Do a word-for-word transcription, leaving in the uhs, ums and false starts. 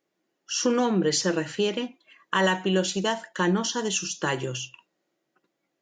Su nombre se refiere a la pilosidad canosa de sus tallos.